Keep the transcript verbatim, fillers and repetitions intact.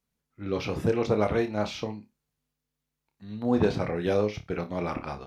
Los ocelos de la reina son muy desarrollados pero no alargados.